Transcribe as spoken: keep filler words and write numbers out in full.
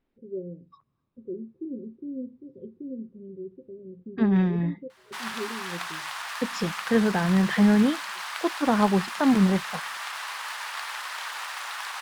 그게 그러니까 익히면 익히면 쓰 익히면 되는데 익히다 보면 근데 음. 예전처럼 좀 걸리는 거지. 그치. 그래서 나는 당연히 스쿼트를 하고 십삼 분을 했어.